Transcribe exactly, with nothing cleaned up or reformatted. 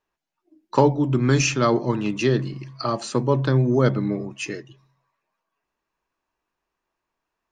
Kogut myślał o niedzieli, a w sobotę łeb mu ucięli.